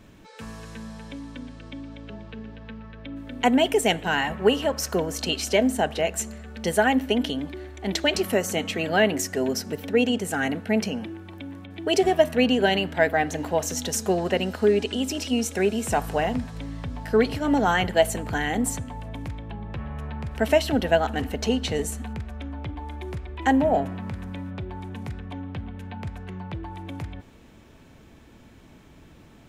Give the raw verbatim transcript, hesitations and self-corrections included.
At Makers Empire, we help schools teach STEM subjects, design thinking, and twenty-first century learning skills with three D design and printing. We deliver three D learning programs and courses to school that include easy-to-use three D software, curriculum-aligned lesson plans, professional development for teachers, and more.